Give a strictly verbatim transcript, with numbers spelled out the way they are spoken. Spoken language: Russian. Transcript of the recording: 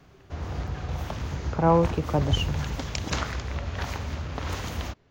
караоке кадышева.